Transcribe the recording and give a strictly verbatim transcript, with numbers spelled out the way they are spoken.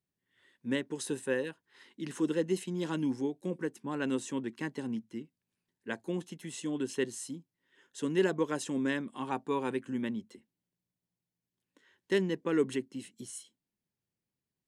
Mais pour ce faire, il faudrait définir à nouveau complètement la notion de quinternité, la constitution de celle-ci, son élaboration même en rapport avec l'humanité. Tel n'est pas l'objectif ici.